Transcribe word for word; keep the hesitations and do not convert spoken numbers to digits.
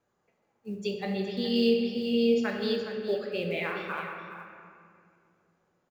จริง ๆ อันนี้พี่ พี่ ซันนี่ โอเคไหมอะคะ?